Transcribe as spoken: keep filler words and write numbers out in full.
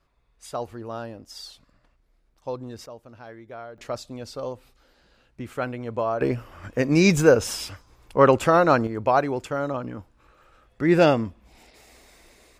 self-reliance, holding yourself in high regard, trusting yourself, befriending your body. It needs this, or it'll turn on you. Your body will turn on you. Breathe in.